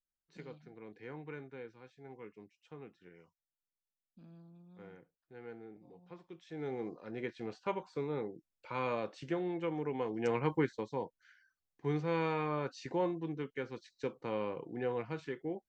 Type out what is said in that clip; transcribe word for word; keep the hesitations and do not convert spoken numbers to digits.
츠 네. 같은 그런 대형 브랜드에서 하시는 걸 좀 추천을 드려요. 음. 예. 왜냐면은 뭐 어. 파스쿠치는 아니겠지만 스타벅스는 다 직영점으로만 운영을 하고 있어서 본사 직원분들께서 직접 다 운영을 하시고